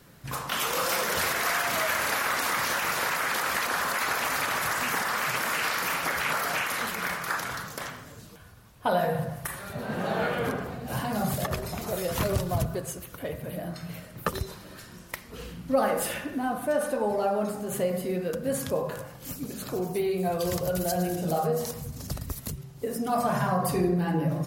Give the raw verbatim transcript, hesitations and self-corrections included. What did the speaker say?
Hello. Hello. Hang on a second. I've got to get all my bits of paper here. Right. Now, first of all, I wanted to say to you that this book, it's called Being Old and Learning to Love It, is not a how-to manual.